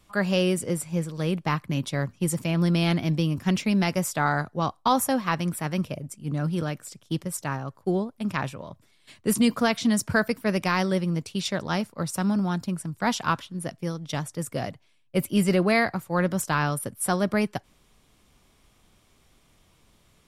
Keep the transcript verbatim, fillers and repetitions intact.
Walker Hayes is his laid-back nature. He's a family man, and being a country megastar while also having seven kids, you know he likes to keep his style cool and casual. This new collection is perfect for the guy living the t-shirt life or someone wanting some fresh options that feel just as good. It's easy to wear, affordable styles that celebrate the